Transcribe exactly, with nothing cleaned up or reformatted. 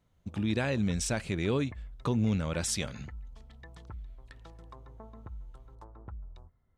Concluirá el mensaje de hoy con una oración.